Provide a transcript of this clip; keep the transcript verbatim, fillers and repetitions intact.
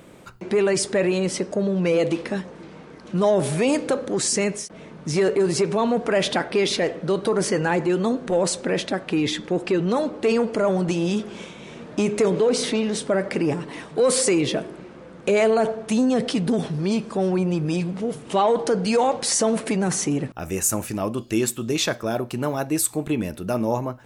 Pela experiência como médica, noventa por cento dizia, eu dizia, vamos prestar queixa. Doutora Zenaide, eu não posso prestar queixa, porque eu não tenho para onde ir e tenho dois filhos para criar. Ou seja, ela tinha que dormir com o inimigo por falta de opção financeira. A versão final do texto deixa claro que não há descumprimento da norma